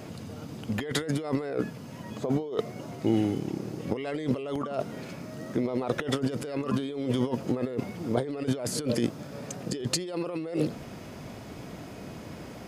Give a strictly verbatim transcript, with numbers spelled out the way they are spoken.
gate रे जो आम सब बोलानी बल्लागुड़ा कि मार्केट जिते आम जो युवक माने भाई माने जो आसती जे आमर मेन